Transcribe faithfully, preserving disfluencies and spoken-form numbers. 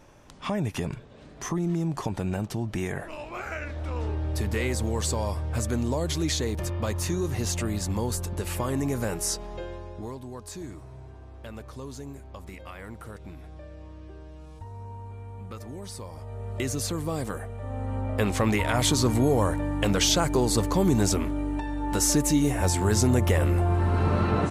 Heineken, premium continental beer. Today's Warsaw has been largely shaped by two of history's most defining events, World War Two and the closing of the Iron Curtain. But Warsaw is a survivor, and from the ashes of war and the shackles of communism, the city has risen again.